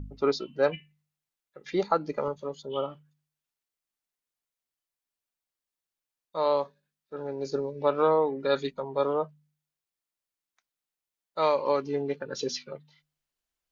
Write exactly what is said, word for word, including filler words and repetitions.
توريس قدام، كان في حد كمان في نص الملعب. اه فيرمين نزل من بره وجافي كان بره. اه اه ديونج كان اساسي فعلا.